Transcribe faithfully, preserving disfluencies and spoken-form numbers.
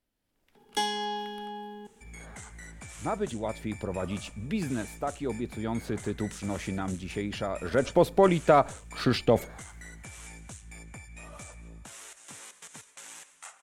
Ma być łatwiej prowadzić biznes. Taki obiecujący tytuł przynosi nam dzisiejsza Rzeczpospolita. Krzysztof